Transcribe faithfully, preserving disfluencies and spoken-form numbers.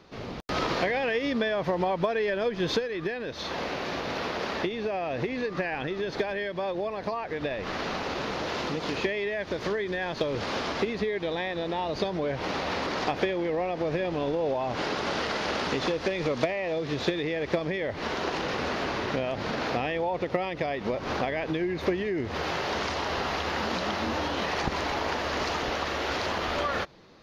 I got an email from our buddy in Ocean City, Dennis. He's uh he's in town. He just got here about one o'clock today. It's a shade after three now, so he's here to land out of somewhere. I feel we'll run up with him in a little while. He said things were bad in Ocean City. He had to come here. Well, I ain't Walter Cronkite, but I got news for you.